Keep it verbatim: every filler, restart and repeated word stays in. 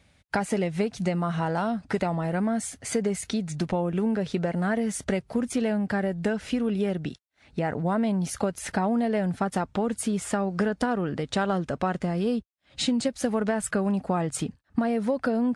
Casele vechi de Mahala, câte au mai rămas, se deschid după o lungă hibernare spre curțile în care dă firul ierbii, iar oameni scot scaunele în fața porții sau grătarul de cealaltă parte a ei și încep să vorbească unii cu alții. Mai evocă încă